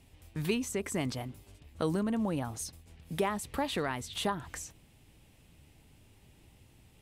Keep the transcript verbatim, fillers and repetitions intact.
V six engine, aluminum wheels, gas pressurized shocks,